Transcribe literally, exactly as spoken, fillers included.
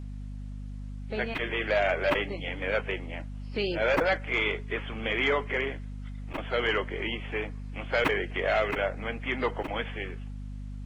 la que lee la, la etnia, me da tenia. Sí. La verdad que es un mediocre, no sabe lo que dice, no sabe de qué habla, no entiendo cómo ese